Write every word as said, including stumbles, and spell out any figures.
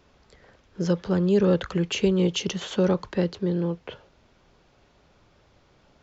запланируй отключение через сорок пять минут